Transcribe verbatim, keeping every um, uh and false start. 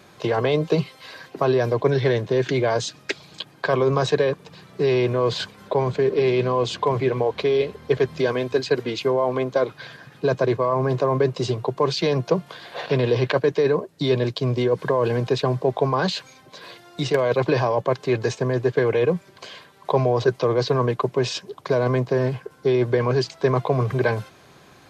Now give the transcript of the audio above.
Efectivamente, validando con el gerente de Figas, Carlos Maceret, eh, nos, confe- eh, nos confirmó que efectivamente el servicio va a aumentar, la tarifa va a aumentar un veinticinco por ciento en el eje cafetero y en el Quindío probablemente sea un poco más, y se va a ver reflejado a partir de este mes de febrero. Como sector gastronómico, pues claramente eh, vemos este tema como un gran